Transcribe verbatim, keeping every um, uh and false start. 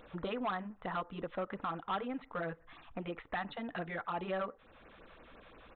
Day one, to help you to focus on audience growth and the expansion of your audio